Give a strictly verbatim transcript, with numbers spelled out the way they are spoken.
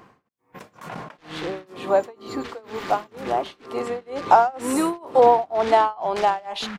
Je, je vois pas du tout de quoi vous parlez là, je suis désolée. Ah, nous, on, on, a, on a la chance